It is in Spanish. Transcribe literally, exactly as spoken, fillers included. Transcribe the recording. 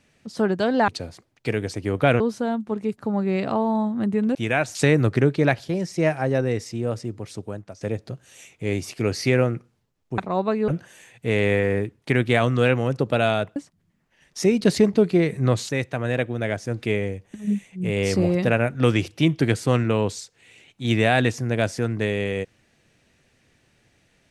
Sobre todo en la Muchas. Creo que se equivocaron. usan porque es como que, oh, ¿me entiendes? Tirarse, no creo que la agencia haya decidido así por su cuenta hacer esto. Eh, y si que lo hicieron, La ropa que eh, creo que aún no era el momento para... Sí, yo siento que, no sé, esta manera con una canción que Mm, eh, sí. mostrara lo distinto que son los ideales en una canción de